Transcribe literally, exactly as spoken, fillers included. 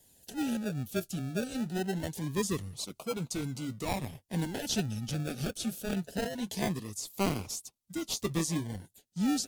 three hundred fifty million global monthly visitors, according to Indeed data, and a matching engine that helps you find quality candidates fast. Ditch the busy work. Use